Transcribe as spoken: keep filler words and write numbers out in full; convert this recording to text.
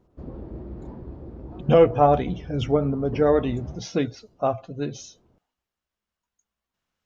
No party has won the majority of the seats after this.